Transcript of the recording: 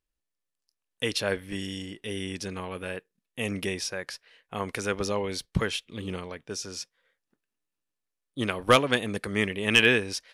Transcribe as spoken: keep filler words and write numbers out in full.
H I V, AIDS, and all of that, and gay sex, um, because it was always pushed, you know, like this is, you know, relevant in the community, and it is,